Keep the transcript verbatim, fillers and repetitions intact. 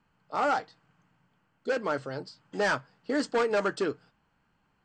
All right. Good, my friends. Now, here's point number two.